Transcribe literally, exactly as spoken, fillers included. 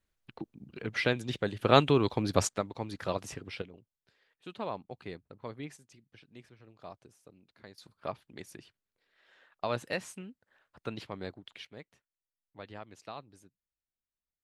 Gu- Bestellen Sie nicht bei Lieferando, dann bekommen Sie was, dann bekommen Sie gratis Ihre Bestellung. Ich so, tamam, okay, dann bekomme ich wenigstens die Best- nächste Bestellung gratis, dann kann ich es so verkraften mäßig. Aber das Essen hat dann nicht mal mehr gut geschmeckt, weil die haben jetzt Ladenbesitz.